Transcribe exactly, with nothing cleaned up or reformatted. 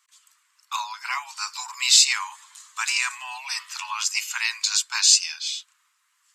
El grau de dormició varia molt entre les diferents espècies.